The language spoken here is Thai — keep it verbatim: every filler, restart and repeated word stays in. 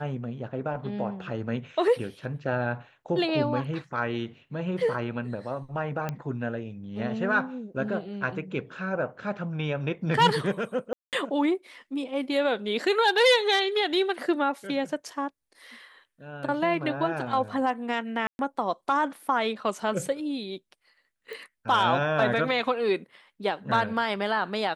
ให้ไหมอยากให้บ้านอืคุณปลอดภัยไหมมโอ้ยเดี๋ยวฉันจะควบเลคุมวอ่ะไม่ให้ไฟไม่ให้ไฟมันแบบว่าไหม้บ้านคุณอะไรอย่างเงี้อืมยใช่ป่ะแล้อืวก็มอืมอืมอาจจะเก็บค่าแบบค่าธรรมเนียมนิดนึง ค่ะอุ๊ยมีไอเดียแบบนี้ขึ้นมาได้ยังไงเนี่ยนี่มันคือมาเฟียชัดเออๆตอนแรใช่ไหมกนึกว่าจะเอาพลังงานน้ำมาต่อต้านไฟของฉันซะอีกเปอ่าล่าไปแบล็ก็กเมย์คนอื่นอยากบ้านไหม้อ่าไหมล่ะไม่อยาก